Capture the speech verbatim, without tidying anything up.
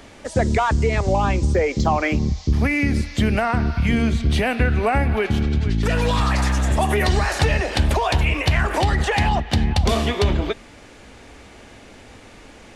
It's a goddamn line say, Tony. Please do not use gendered language. Then what? I'll be arrested, put in airport jail? Well, you're going to